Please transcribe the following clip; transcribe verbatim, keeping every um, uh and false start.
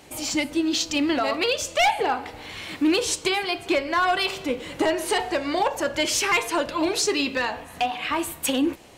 Es ist nicht deine Stimmlage. Nicht meine Stimmlage? Meine Stimme liegt genau richtig. Dann sollte Mozart den Scheiß halt umschreiben. Er heisst Zehn.